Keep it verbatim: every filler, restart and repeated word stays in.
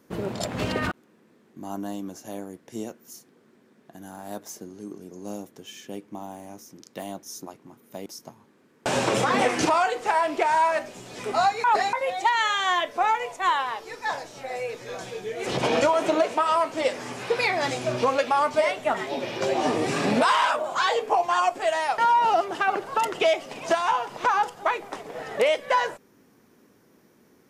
My name is Harry Pitts, and I absolutely love to shake my ass and dance like my favorite star. It's party time, guys! Oh, you party time! Party time! You gotta shave, honey. You want to lick my armpit? Come here, honey. You want to lick my armpit? Thank him. No! I didn't pull my armpit out! Oh, how funky! So how funky! It does!